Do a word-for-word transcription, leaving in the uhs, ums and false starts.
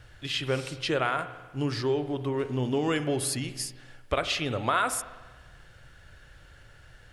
Eles tiveram que tirar no jogo, do, no, no Rainbow Six, para a China. Mas